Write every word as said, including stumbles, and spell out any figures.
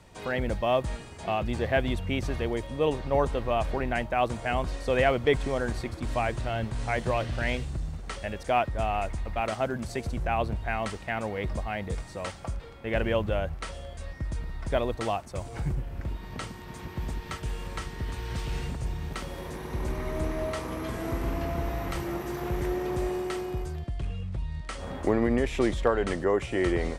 framing above. Uh, these are heaviest pieces. They weigh a little north of uh, forty-nine thousand pounds. So they have a big two hundred sixty-five ton hydraulic crane, and it's got uh, about one hundred sixty thousand pounds of counterweight behind it. So they got to be able to, got to lift a lot. So. When we initially started negotiating